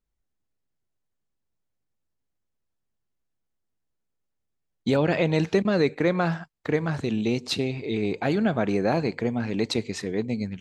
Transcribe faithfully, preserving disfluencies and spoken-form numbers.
Y ahora en el tema de cremas, cremas de leche, eh, hay una variedad de cremas de leche que se venden en el